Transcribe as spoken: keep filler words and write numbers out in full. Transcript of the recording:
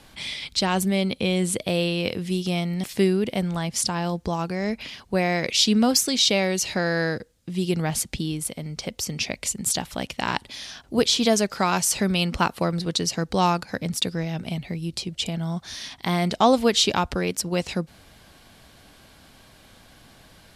Jasmine is a vegan food and lifestyle blogger where she mostly shares her vegan recipes and tips and tricks and stuff like that, which she does across her main platforms, which is her blog, her Instagram, and her YouTube channel, and all of which she operates with her